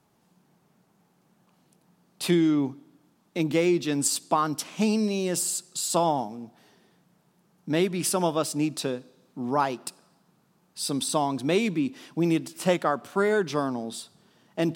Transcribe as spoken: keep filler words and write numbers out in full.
to engage in spontaneous song, maybe some of us need to write some songs. Maybe we need to take our prayer journals and